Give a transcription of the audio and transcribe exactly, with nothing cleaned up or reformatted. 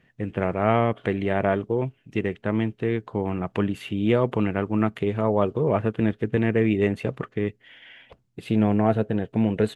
entrar a pelear algo directamente con la policía o poner alguna queja o algo, vas a tener que tener evidencia porque si no, no vas a tener como un